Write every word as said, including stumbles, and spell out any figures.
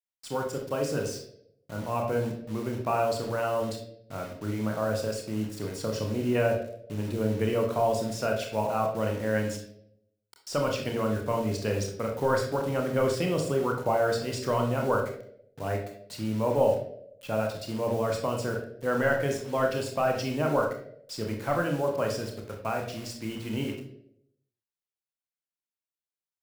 sorts of places. I'm often moving files around, uh, reading my R S S feeds, doing social media, even doing video calls and such while out running errands. So much you can do on your phone these days. But of course, working on the go seamlessly requires a strong network, like T-Mobile. Shout out to T-Mobile, our sponsor. They're America's largest five G network, so you'll be covered in more places with the five G speed you need.